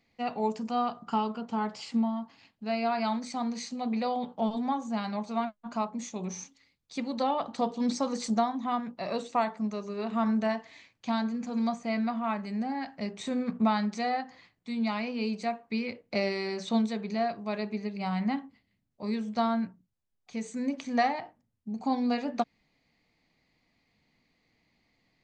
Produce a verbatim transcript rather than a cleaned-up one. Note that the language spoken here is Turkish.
Ve ortada kavga, tartışma veya yanlış anlaşılma bile ol- olmaz yani ortadan kalkmış olur. Ki bu da toplumsal açıdan hem e, öz farkındalığı hem de kendini tanıma sevme halini e, tüm bence dünyaya yayacak bir e, sonuca bile varabilir yani. O yüzden kesinlikle bu konuları